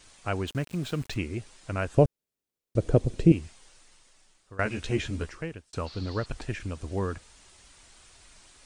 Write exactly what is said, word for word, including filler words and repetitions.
I was making some tea, and I thought of a cup of tea. Her agitation betrayed itself in the repetition of the word.